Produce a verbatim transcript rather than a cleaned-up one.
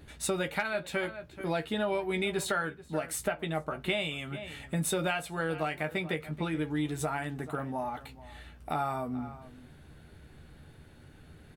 So they kind of took, like, you know what, we need to start, like, stepping up our game. And so that's where, like, I think they completely redesigned the Grimlock. Um,